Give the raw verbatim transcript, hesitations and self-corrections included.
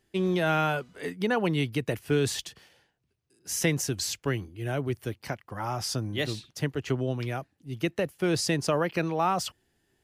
Uh, you know, when you get that first sense of spring, you know, with the cut grass and yes. the temperature warming up, you get that first sense. I reckon last